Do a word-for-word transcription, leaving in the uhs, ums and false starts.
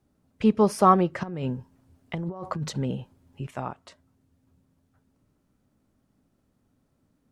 People saw me coming and welcomed me, he thought.